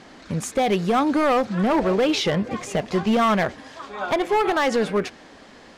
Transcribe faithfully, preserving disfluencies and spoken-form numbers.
Instead, a young girl, no relation, accepted the honor. And if organizers were